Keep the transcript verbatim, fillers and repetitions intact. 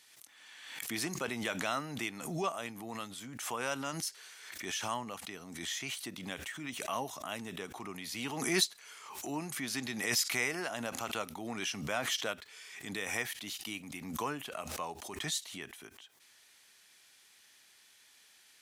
Wir sind bei den Yaghan, den Ureinwohnern Südfeuerlands. Wir schauen auf deren Geschichte, die natürlich auch eine der Kolonisierung ist. Und wir sind in Esquel, einer patagonischen Bergstadt, in der heftig gegen den Goldabbau protestiert wird.